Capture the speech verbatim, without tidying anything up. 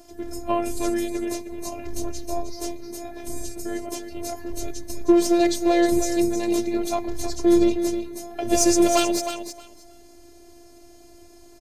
Opponents every individual opponent wants to fall asleep. It's very much a team effort, but who's the next player in this team that I need to go talk with? Because clearly, uh, this isn't the final final.